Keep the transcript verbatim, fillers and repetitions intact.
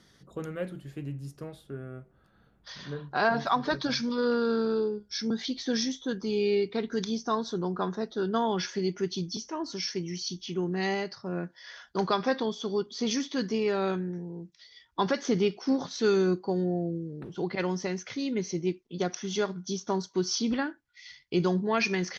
chronomètre où tu fais des distances euh, même euh, En fait, je me, je me fixe juste des quelques distances. Donc, en fait, non, je fais des petites distances. Je fais du six kilomètres. Euh, donc, en fait, on se re... c'est juste des... Euh... En fait, c'est des courses qu'on... auxquelles on s'inscrit, mais c'est des... il y a plusieurs distances possibles. Et donc, moi, je m'inscris